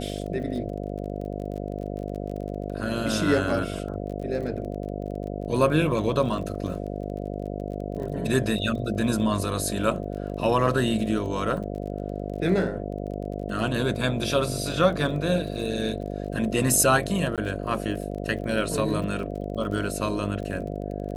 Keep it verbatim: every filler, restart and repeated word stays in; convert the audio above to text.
ne bileyim. Ha. Bir şey yapar. Bilemedim. Olabilir bak, o da mantıklı. Hı hı. Bir de, de yanında deniz manzarasıyla. Havalar da iyi gidiyor bu ara. Değil mi? Yani evet, hem dışarısı sıcak hem de e, hani deniz sakin ya, böyle hafif tekneler sallanır, bunlar böyle sallanırken.